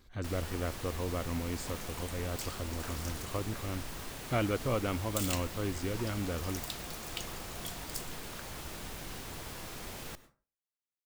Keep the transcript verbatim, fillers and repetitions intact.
از برخی رفتارها و برنامه‌های ساختارها و یا حتی خدمات آنها انتقاد می‌کنند و البته آدم‌ها و نهادهای زیادی هم در حال